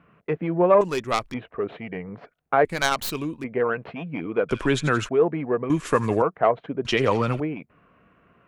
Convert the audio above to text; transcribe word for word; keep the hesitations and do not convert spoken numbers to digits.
If you will only drop these proceedings, I can absolutely guarantee you that the prisoners will be removed from the workhouse to the jail in a week.